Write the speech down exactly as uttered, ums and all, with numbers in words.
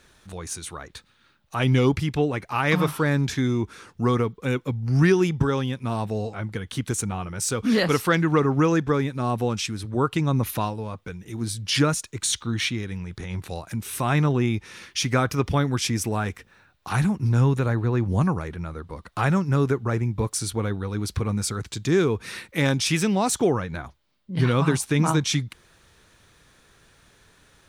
voice is right. I know people, like I have a friend who wrote a, a, a really brilliant novel. I'm going to keep this anonymous. So, yes. But a friend who wrote a really brilliant novel, and she was working on the follow-up, and it was just excruciatingly painful. And finally she got to the point where she's like, I don't know that I really want to write another book. I don't know that writing books is what I really was put on this earth to do. And she's in law school right now. You know, wow. There's things wow. that she